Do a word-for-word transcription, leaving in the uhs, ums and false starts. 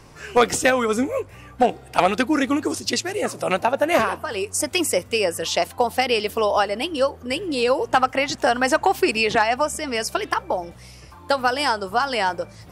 O Excel, e eu assim, hum, bom, tava no teu currículo que você tinha experiência, então não tava tão errado. Eu falei, você tem certeza, chefe? Confere ele. Ele falou, olha, nem eu, nem eu tava acreditando, mas eu conferi, já é você mesmo. Eu falei, tá bom. Então, valendo? Valendo.